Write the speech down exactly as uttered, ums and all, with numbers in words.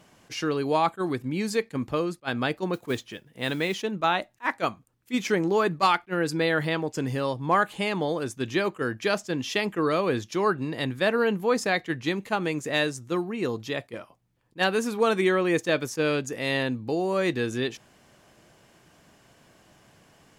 Shirley Walker with music composed by Michael McQuistion. Animation by Acom. Featuring Lloyd Bachner as Mayor Hamilton Hill, Mark Hamill as the Joker, Justin Schenkero as Jordan, and veteran voice actor Jim Cummings as the real Jekko. Now, this is one of the earliest episodes, and boy, does it...